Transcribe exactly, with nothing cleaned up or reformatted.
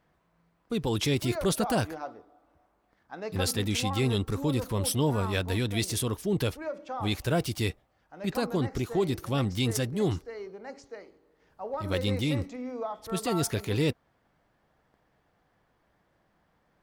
Вы получаете их просто так. И на следующий день он приходит к вам снова и отдает двести сорок фунтов. Вы их тратите. И так он приходит к вам день за днем. И в один день, спустя несколько лет,